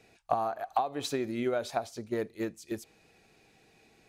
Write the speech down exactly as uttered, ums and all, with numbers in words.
Uh, obviously, the U S has to get its its